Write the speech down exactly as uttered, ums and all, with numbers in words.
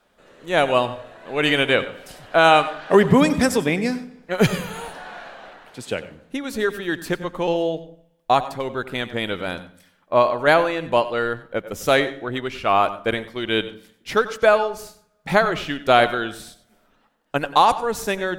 Yeah, well, what are you going to do? Um, are we booing Pennsylvania? Just checking. He was here for your typical October campaign event. Uh, a rally in Butler at the site where he was shot that included church bells, parachute divers, an opera singer